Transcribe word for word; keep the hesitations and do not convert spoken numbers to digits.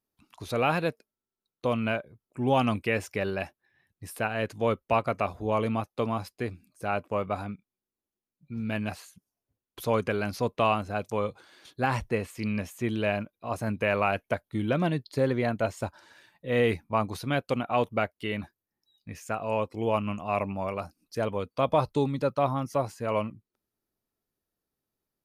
kun sä lähdet tonne luonnon keskelle, niin sä et voi pakata huolimattomasti, sä et voi vähän mennä soitellen sotaan, sä et voi lähteä sinne silleen asenteella, että kyllä mä nyt selviän tässä. Ei, vaan kun sä menet tonne Outbackiin, niin sä oot luonnon armoilla. Siellä voi tapahtua mitä tahansa, siellä on